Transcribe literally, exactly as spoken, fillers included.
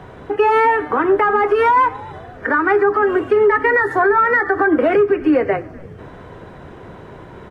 ঘন্টা বাজিয়ে গ্রামে যখন মিটিং ডাকে না ষোলো আনা তখন ঢেড়ি পিটিয়ে দেয়।